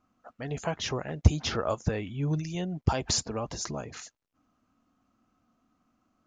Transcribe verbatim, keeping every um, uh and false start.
Manufacturer and teacher of the Uilleann pipes throughout his life.